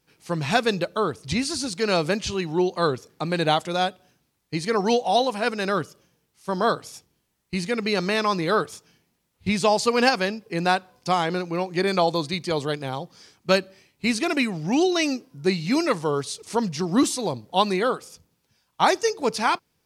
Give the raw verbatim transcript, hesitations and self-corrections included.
from heaven to earth. Jesus is going to eventually rule earth a minute after that. He's going to rule all of heaven and earth from earth. He's going to be a man on the earth. He's also in heaven in that time, and we don't get into all those details right now, but he's going to be ruling the universe from Jerusalem on the earth. I think what's happening